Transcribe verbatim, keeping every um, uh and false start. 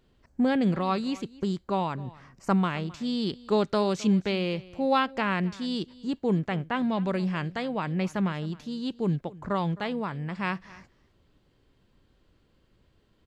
เมื่อหนึ่งร้อยยี่สิบปีก่อนสมัยที่โกโตชินเปผู้ว่าการที่ญี่ปุ่นแต่งตั้งมาบริหารไต้หวันในสมัยที่ญี่ปุ่นปกครองไต้หวันนะคะ